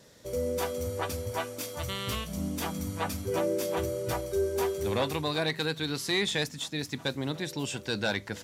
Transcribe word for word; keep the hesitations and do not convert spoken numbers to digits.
Добро утро, България, където и да си. шест и четиридесет и пет минути, слушате Дарик кафе.